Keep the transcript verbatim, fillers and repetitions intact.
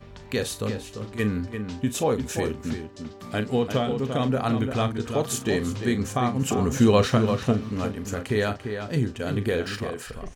Gestern in die Zeugen fehlten. Ein Urteil bekam der Angeklagte trotzdem. Wegen Fahrens ohne Führerschein und Trunkenheit im Verkehr erhielt er eine Geldstrafe.